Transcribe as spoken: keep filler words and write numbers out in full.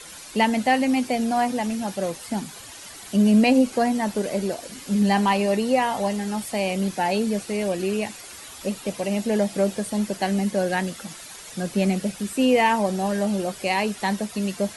lamentablemente no es la misma producción. En México es natural, la mayoría, bueno, no sé, en mi país, yo soy de Bolivia, este, por ejemplo, los productos son totalmente orgánicos, no tienen pesticidas o no los, los que hay, tantos químicos